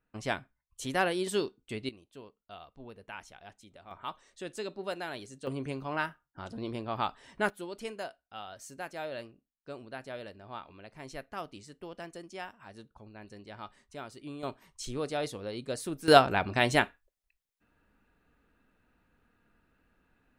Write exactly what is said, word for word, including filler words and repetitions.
方向，其他的因素决定你做呃部位的大小，要记得哈。好，所以这个部分当然也是中性偏空啦，啊，中性偏空哈。那昨天的呃十大交易人跟五大交易人的话，我们来看一下到底是多单增加还是空单增加哈。姜老师运用期货交易所的一个数字哦，来我们看一下。